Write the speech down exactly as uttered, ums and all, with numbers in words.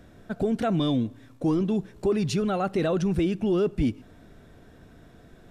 na contramão, quando colidiu na lateral de um veículo up.